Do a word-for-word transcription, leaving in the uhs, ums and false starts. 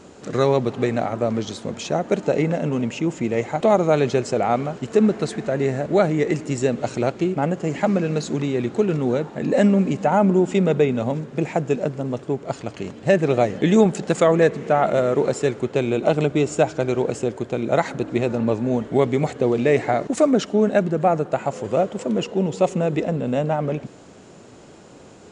الروابط بين أعضاء مجلس نواب الشعب ارتأينا أنه نمشيو في لائحة تعرض على الجلسة العامة يتم التصويت عليها، وهي التزام أخلاقي معناتها يحمل المسؤولية لكل النواب لأنهم يتعاملوا فيما بينهم بالحد الأدنى المطلوب أخلاقيا. هذه الغاية. اليوم في التفاعلات بتاع رؤساء الكتل الأغلبية الساحقة لرؤساء الكتل رحبت بهذا المضمون وبمحتوى اللائحة، وفما شكون أبدأ بعض التحفظات وفما شكون وصفنا بأننا نعمل